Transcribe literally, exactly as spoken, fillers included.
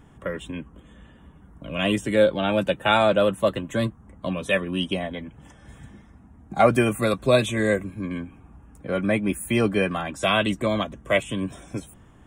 person. Like when I used to go, when I went to college, I would fucking drink almost every weekend, and I would do it for the pleasure, and it would make me feel good. My anxiety's going, my depression is